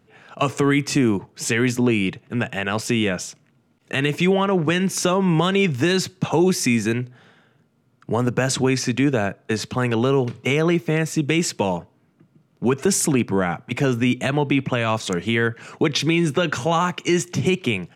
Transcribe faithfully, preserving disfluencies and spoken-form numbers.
a three two series lead in the N L C S. And if you want to win some money this postseason, one of the best ways to do that is playing a little daily fantasy baseball with the Sleeper app, because the M L B playoffs are here, which means the clock is ticking